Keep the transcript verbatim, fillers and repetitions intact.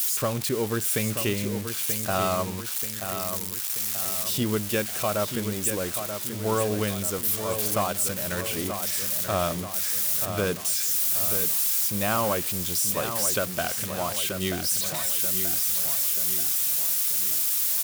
prone to overthinking. Prone to overthinking. Um, um, um, he would get caught up in these like whirlwinds of, of thoughts and energy um, that that now I can just like step back and watch amused.